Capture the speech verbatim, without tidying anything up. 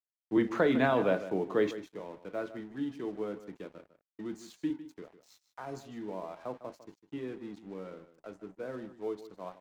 We pray now, therefore, gracious God, that as we read your word together, you would speak to us as you are. Help us to hear these words as the very voice of our